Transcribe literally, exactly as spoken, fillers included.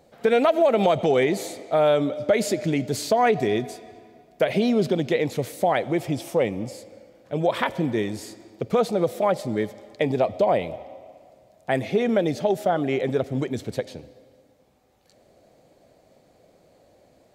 Then another one of my boys um, basically decided that he was going to get into a fight with his friends, and what happened is the person they were fighting with ended up dying, and him and his whole family ended up in witness protection.